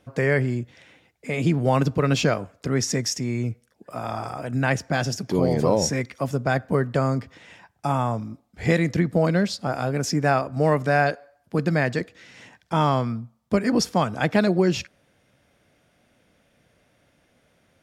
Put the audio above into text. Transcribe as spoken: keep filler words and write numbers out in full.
there. He he wanted to put on a show. three sixty, uh, nice passes to Cole, sick off the backboard dunk, um, hitting three pointers. I, I'm gonna see that more of that with the Magic, um, but it was fun. I kind of wish